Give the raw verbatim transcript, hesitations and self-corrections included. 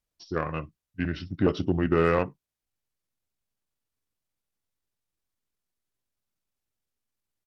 Cristiana, dimmi se ti piace come idea.